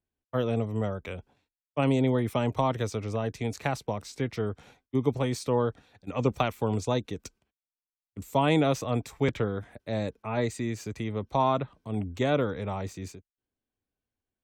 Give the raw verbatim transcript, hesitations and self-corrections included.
heartland of America. Find me anywhere you find podcasts such as iTunes, CastBox, Stitcher, Google Play Store, and other platforms like it. You can find us on Twitter at I C Sativa Pod, on Getter at I C Sativa.